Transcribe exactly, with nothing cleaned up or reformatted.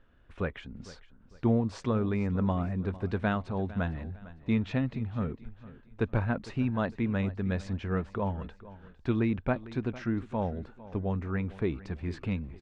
Reflections dawned slowly in the mind of the devout old man the enchanting hope that perhaps he might be made the messenger of God, to lead back to the true fold the wandering feet of his king.